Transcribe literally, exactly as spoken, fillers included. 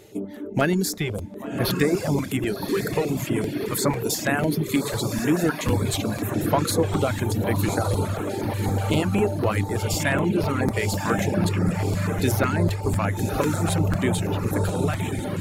My name is Steven, and today I'm going to give you a quick overview of some of the sounds and features of the new virtual instrument from Funk Soul Productions and Victor Hollywood. Ambient White is a sound design-based virtual instrument designed to provide composers and producers with a collection